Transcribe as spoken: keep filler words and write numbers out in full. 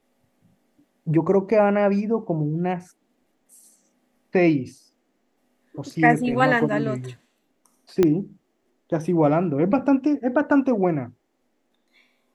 Yo creo que han habido como unas seis o Casi siete, no me igualando acuerdo al muy otro. bien. Sí, casi igualando. Es bastante, es bastante buena.